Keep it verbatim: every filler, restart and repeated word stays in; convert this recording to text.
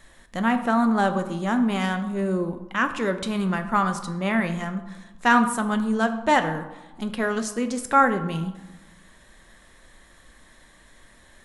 Then I fell in love with a young man who, after obtaining my promise to marry him, found someone he loved better and carelessly discarded me.